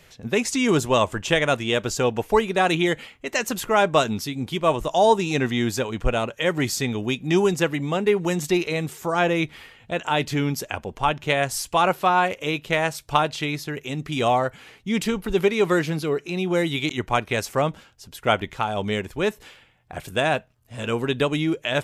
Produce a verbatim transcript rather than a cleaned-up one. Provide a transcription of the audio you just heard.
And thanks to you as well for checking out the episode. Before you get out of here, hit that subscribe button so you can keep up with all the interviews that we put out every single week. New ones every Monday, Wednesday, and Friday at iTunes, Apple Podcasts, Spotify, Acast, Podchaser, N P R, YouTube for the video versions, or anywhere you get your podcast from. Subscribe to Kyle Meredith With. After that, head over to W F